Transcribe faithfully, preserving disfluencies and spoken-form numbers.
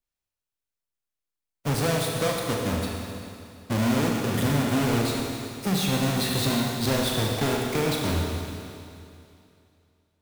En zelfs dat klopt niet. Maar nooit in geen wereld is juridisch gezien zelfs geen cold case meer.